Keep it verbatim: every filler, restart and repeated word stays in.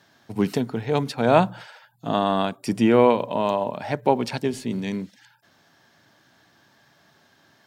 물탱크를 헤엄쳐야 어, 드디어 어, 해법을 찾을 수 있는